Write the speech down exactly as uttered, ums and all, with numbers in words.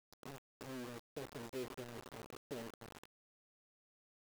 in the second video.